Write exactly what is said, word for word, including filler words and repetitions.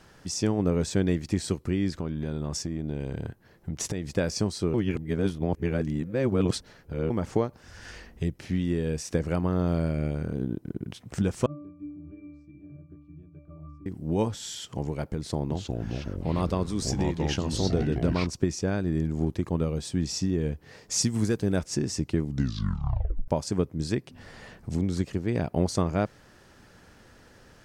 Ici, on a reçu un invité surprise qu'on lui a lancé une, une petite invitation sur Ben Wells, euh, ma foi. Et puis, euh, c'était vraiment euh, le fun. Was, on vous rappelle son nom. Son nom. On a entendu aussi des, des chansons de, de demandes spéciales et des nouveautés qu'on a reçues ici. Euh, si vous êtes un artiste et que vous désirez passer votre musique, vous nous écrivez à on s'en rap